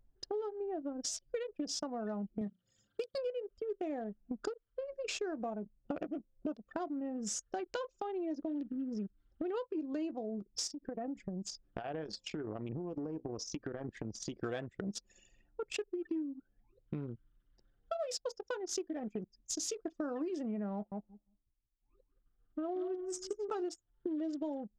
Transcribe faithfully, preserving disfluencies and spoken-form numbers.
Tell me of a secret entrance somewhere around here. We can get in through there. I'm good, pretty sure about it. But the problem is, I doubt finding it is going to be easy. I mean, it won't be labeled secret entrance. That is true. I mean, who would label a secret entrance secret entrance? What should we do? Hmm. How are we supposed to find a secret entrance? It's a secret for a reason, you know. Well, it's hidden by this invisible